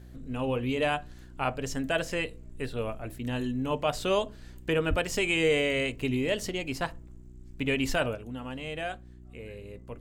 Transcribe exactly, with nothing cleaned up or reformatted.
no volviera a presentarse. Eso al final no pasó, pero me parece que, que lo ideal sería quizás priorizar de alguna manera, eh, porque